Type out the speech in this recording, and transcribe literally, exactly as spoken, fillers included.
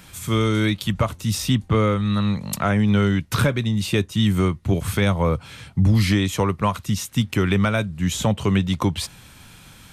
et qui participe à une très belle initiative pour faire bouger sur le plan artistique les malades du centre médico-psychiatrique